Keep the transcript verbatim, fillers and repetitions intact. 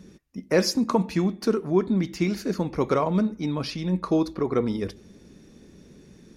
Die ersten Computer wurden mit Hilfe von Programmen in Maschinencode programmiert.